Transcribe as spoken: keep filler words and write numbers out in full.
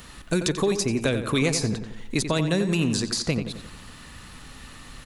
Otocoiti, though quiescent, is by no means extinct.